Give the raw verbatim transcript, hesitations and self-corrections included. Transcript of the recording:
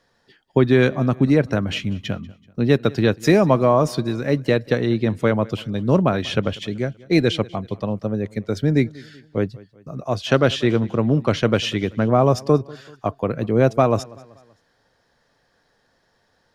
hogy annak úgy értelme sincsen. Ugye, tehát, hogy a cél maga az, hogy ez egy gyertya égjen folyamatosan egy normális sebességgel. Édesapámtól tanultam egyébként ezt mindig, hogy a sebesség, amikor a munka sebességét megválasztod, akkor egy olyat választ,